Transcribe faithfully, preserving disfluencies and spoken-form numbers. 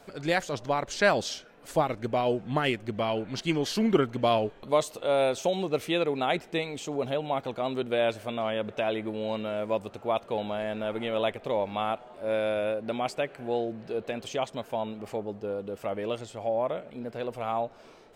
Het liefst als het dorp zelfs. Voor het gebouw, met het gebouw, misschien wel zonder het gebouw. Was het uh, zonder er verder over na te denken, zou een heel makkelijk antwoord wezen van nou ja, betaal je gewoon uh, wat we tekort komen en uh, we gaan weer lekker terug. Maar uh, de Mastek wil het enthousiasme van bijvoorbeeld de, de vrijwilligers horen in het hele verhaal.